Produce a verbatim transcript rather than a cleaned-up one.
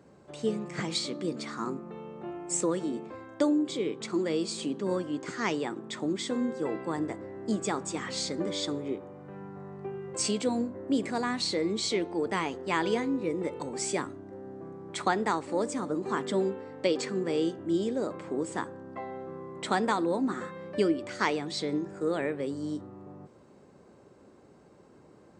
天开始变长，所以冬至成为许多与太阳重生有关的异教假神的生日。其中密特拉神是古代雅利安人的偶像，传到佛教文化中被称为弥勒菩萨，传到罗马又与太阳神合而为一。